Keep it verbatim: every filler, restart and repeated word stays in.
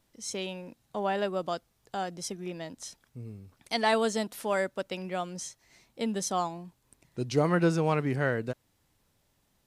saying a while ago about uh, disagreements. Mm. And I wasn't for putting drums in the song. The drummer doesn't want to be heard.